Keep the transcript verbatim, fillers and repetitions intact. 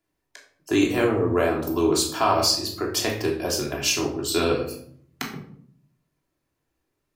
The area around Lewis Pass is protected as a national reserve.